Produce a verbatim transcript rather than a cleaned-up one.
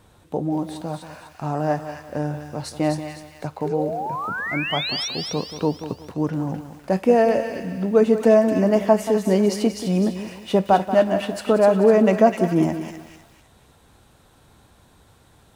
pomoct, a, ale e, vlastně takovou jako empatickou, to, tou podpůrnou. Také důležité nenechat se znejistit tím, že partner na všechno reaguje negativně.